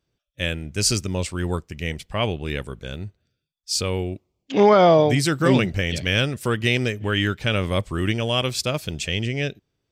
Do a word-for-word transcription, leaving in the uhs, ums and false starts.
And this is the most reworked the game's probably ever been. So well, these are growing pains, yeah. man, for a game that where you're kind of uprooting a lot of stuff and changing it.